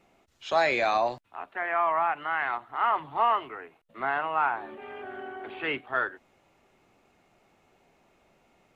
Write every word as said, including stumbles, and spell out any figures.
Say, y'all. I'll tell y'all right now, I'm hungry. Man alive. A sheep herder.